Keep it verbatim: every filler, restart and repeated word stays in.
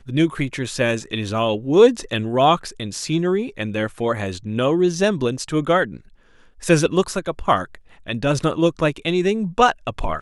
The new creature says it is all woods and rocks and scenery and therefore has no resemblance to a garden. Says it looks like a park and does not look like anything but a park.